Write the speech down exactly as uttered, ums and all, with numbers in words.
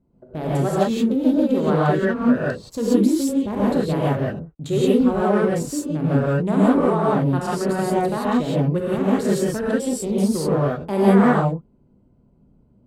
That's what you think you are first. So you sleep better together. J D. Power is number number one customer satisfaction with mattresses purchased in store. And now,